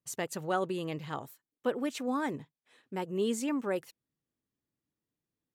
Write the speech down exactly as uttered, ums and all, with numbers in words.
aspects of well-being and health. But which one? Magnesium Breakthrough